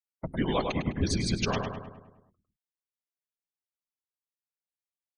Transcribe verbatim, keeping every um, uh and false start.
I feel lucky because he's a drunk.